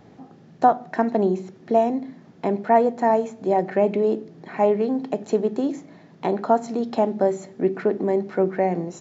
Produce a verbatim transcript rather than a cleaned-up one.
Top companies plan and prioritise their graduate hiring activities and quarterly campus recruitment programmes.